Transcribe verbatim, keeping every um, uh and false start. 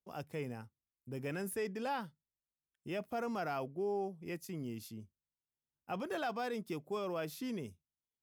a kaina. Daga nan sai dila ya farma rago ya cinye shi. Abin da labarin ke koyarwa shi ne,